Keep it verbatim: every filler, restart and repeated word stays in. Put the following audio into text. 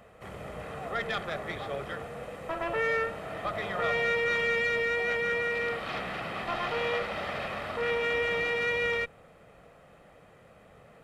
Straighten up that piece, soldier. Tuck in your elbow.